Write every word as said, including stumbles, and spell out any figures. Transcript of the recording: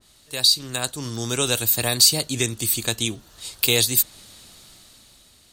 Té assignat un número de referència identificatiu, que és diferent.